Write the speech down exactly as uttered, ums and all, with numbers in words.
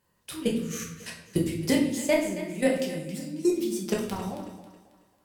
tous les coups. Depuis deux mille seize, le lieu accueille huit mille visiteurs par an.